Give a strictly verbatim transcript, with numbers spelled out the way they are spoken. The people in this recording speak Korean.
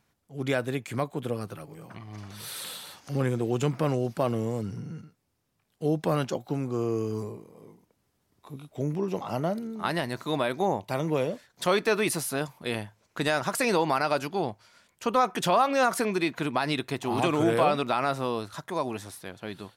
우리 아들이 귀 막고 들어가더라고요. 음. 어머니 근데 오전반 오후반은 오후반은 조금 그 그게 공부를 좀 안 한 아니 아니요 그거 말고 다른 거예요? 저희 때도 있었어요. 예, 그냥 학생이 너무 많아가지고 초등학교 저학년 학생들이 그 많이 이렇게 좀 오전 아, 오후반으로 나눠서 학교 가고 그러셨어요. 저희도